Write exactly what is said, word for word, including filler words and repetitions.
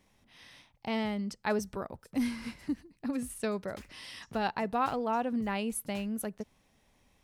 And I was broke. I was so broke. But I bought a lot of nice things, like the